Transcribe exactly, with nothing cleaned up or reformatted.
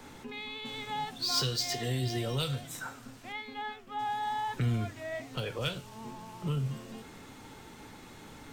Says today is the eleventh. Hmm. Wait, what? Hmm.